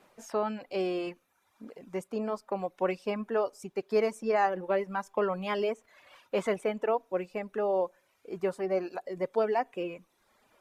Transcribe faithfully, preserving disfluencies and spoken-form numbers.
son eh, destinos como, por ejemplo, si te quieres ir a lugares más coloniales, es el centro. Por ejemplo, yo soy de, de Puebla, que